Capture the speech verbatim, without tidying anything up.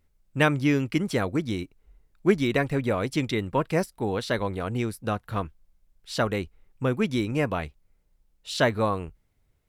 Nam Dương kính chào quý vị. Quý vị đang theo dõi chương trình podcast của Sài Gòn Nhỏ News chấm com. Sau đây, mời quý vị nghe bài Sài Gòn